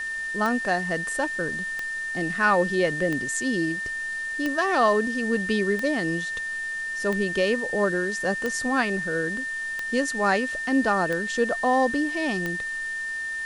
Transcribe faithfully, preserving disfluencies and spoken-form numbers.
Lanka had suffered, and how he had been deceived, he vowed he would be revenged. So he gave orders that the swineherd, his wife and daughter should all be hanged.